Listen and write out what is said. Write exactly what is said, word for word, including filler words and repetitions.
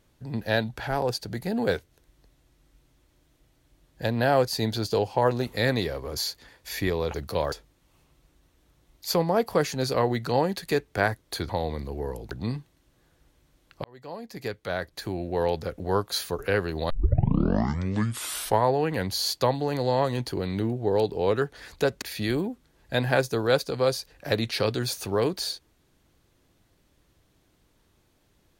and palace to begin with. And now it seems as though hardly any of us feel at a garden. So my question is, are we going to get back to home in the world? Are we going to get back to a world that works for everyone? Following and stumbling along into a new world order that few and has the rest of us at each other's throats?